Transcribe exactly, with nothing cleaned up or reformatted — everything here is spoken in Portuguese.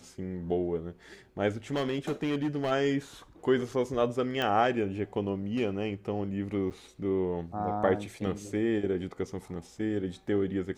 assim, boa, né? Mas ultimamente eu tenho lido mais coisas relacionadas à minha área de economia, né? Então livros do, da Ah, parte entendi. financeira, de educação financeira, de teorias